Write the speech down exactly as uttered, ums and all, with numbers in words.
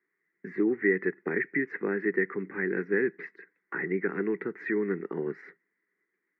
So wertet beispielsweise der Compiler selbst einige Annotationen aus.